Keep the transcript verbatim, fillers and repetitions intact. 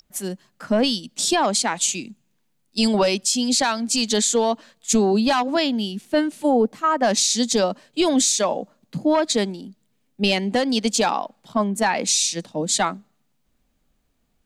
子可以跳下去，因为经上记着说，主要为你吩咐他的使者用手托着你，免得你的脚碰在石头上。